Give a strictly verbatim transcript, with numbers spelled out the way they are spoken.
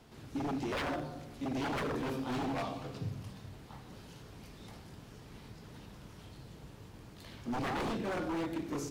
in der, in dem der Begriff eingebracht wird. Und in der Pädagogik gibt es